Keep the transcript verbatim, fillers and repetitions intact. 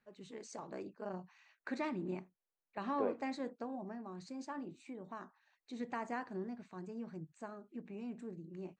呃就是小的一个客栈里面。然后，对，但是等我们往深山里去的话，就是大家可能那个房间又很脏，又不愿意住里面，